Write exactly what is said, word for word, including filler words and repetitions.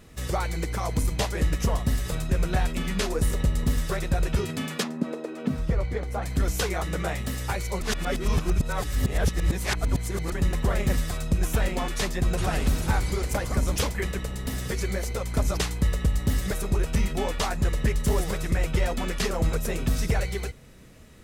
Riding in the car with some bumper in the trunk. Let me laugh and you know it's breaking down the good. Get up here tight, girl, say I'm the man. Ice on it, like good. Now, yeah, in this, I don't see we're in the grain. In the same, while I'm changing the lane. I'm real tight, cause I'm choking the bitch messed up, cause I'm messing with a D-boy, riding them big toys, make your man gal wanna get on my team. She gotta give it.